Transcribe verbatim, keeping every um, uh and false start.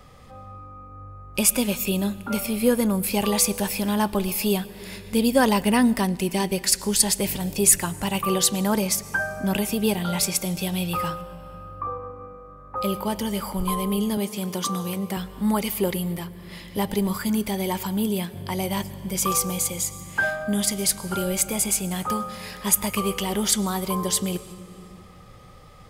Este vecino decidió denunciar la situación a la policía debido a la gran cantidad de excusas de Francisca para que los menores no recibieran la asistencia médica. El cuatro de junio de mil novecientos noventa muere Florinda, la primogénita de la familia, a la edad de seis meses. No se descubrió este asesinato hasta que declaró su madre en dos mil.